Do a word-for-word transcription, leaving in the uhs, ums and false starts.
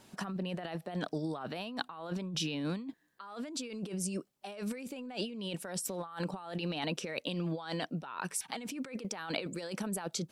company that I've been loving, Olive and June. Olive and June gives you everything that you need for a salon quality manicure in one box. And if you break it down, it really comes out to